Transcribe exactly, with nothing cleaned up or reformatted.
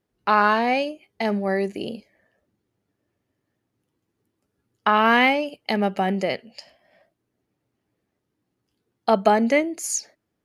I am worthy. I am abundant. Abundance